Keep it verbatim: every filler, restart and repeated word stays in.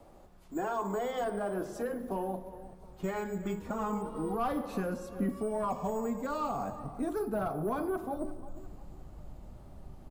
Now man that is sinful can become righteous before a holy God. Isn't that wonderful?